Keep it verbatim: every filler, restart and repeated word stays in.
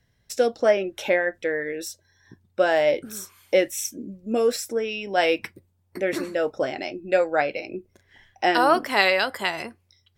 still playing characters, but it's mostly like there's no planning, no writing. And okay, okay.